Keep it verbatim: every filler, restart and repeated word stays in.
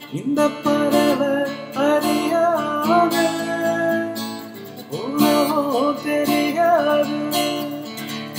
இந்த பறவை அறியாத உணவோ தெரியாது.